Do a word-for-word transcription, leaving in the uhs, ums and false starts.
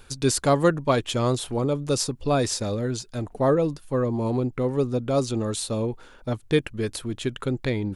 discovered by chance one of the supply sellers and quarreled for a moment over the dozen or so of titbits which it contained.